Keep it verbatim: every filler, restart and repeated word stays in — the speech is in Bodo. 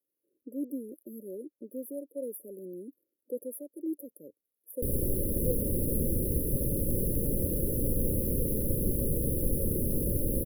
गुदि आरो गेजेर फरायसालिनि गथ'साफोरनि थाखाय